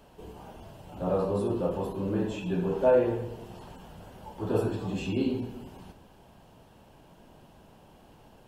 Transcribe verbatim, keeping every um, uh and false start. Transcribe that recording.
Dar ați văzut, a fost un meci de bătaie, puteau să câștige și ei.